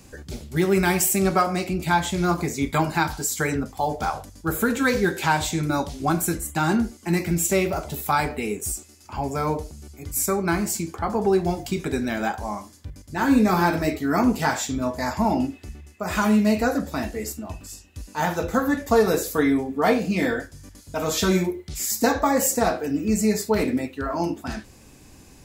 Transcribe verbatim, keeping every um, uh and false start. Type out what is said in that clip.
The really nice thing about making cashew milk is you don't have to strain the pulp out. Refrigerate your cashew milk once it's done, and it can save up to five days. Although, it's so nice you probably won't keep it in there that long. Now you know how to make your own cashew milk at home, but how do you make other plant-based milks? I have the perfect playlist for you right here that'll show you step by step and the easiest way to make your own plant